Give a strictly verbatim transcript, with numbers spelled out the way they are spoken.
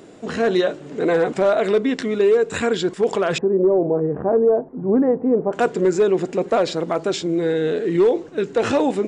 خالية أنا فأغلبية الولايات خرجت فوق العشرين يوم وهي خالية. الولايتين فقط مازالوا في ثلاثة عشر أربعة عشر يوم. التخوف